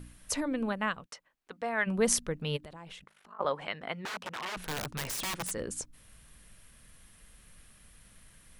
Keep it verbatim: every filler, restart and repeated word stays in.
As Herman went out, the Baron whispered me that I should follow him and make an offer of my services.